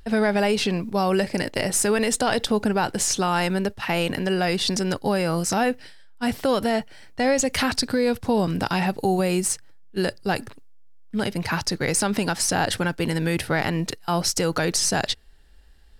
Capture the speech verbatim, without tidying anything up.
of a revelation while looking at this. So when it started talking about the slime and the paint and the lotions and the oils, I I thought there there is a category of porn that I have always looked like, not even category, it's something I've searched when I've been in the mood for it, and I'll still go to search.